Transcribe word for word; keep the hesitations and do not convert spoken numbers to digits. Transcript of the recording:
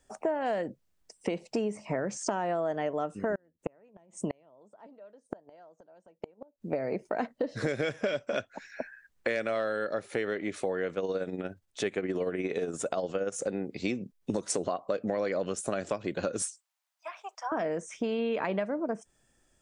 the fifties hairstyle, and I love her mm. very nice nails. I noticed the nails, and I was like, they look very fresh. And our, our favorite Euphoria villain, Jacob Elordi, is Elvis, and he looks a lot like more like Elvis than I thought he does. Yeah, he does. He I never would have